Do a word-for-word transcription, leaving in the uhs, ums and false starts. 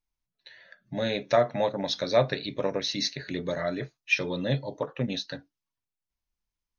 Ми так можемо сказати і про російських лібералів, що вони опортуністи.